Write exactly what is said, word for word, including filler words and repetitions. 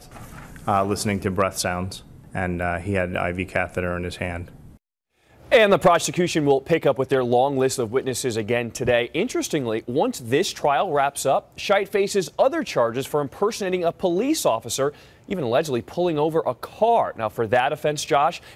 uh, listening to breath sounds, and uh, he had an I V catheter in his hand. And the prosecution will pick up with their long list of witnesses again today. Interestingly, once this trial wraps up, Scheit faces other charges for impersonating a police officer, even allegedly pulling over a car. Now, for that offense, Josh,